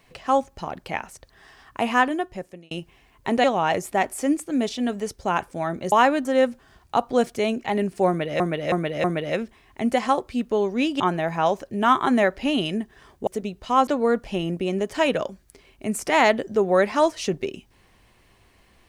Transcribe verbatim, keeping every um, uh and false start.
health podcast, I had an epiphany and I realized that since the mission of this platform is positive, uplifting, and informative, informative, informative, and to help people regain on their health, not on their pain, well, to be positive, the word pain be in the title. Instead, the word health should be.